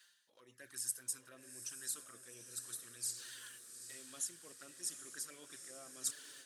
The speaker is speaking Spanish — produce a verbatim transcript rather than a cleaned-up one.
ahorita que se están centrando mucho en eso, creo que hay otras cuestiones eh, más importantes y creo que es algo que queda más